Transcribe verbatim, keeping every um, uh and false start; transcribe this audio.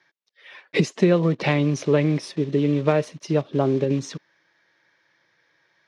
He still retains links with the University of London's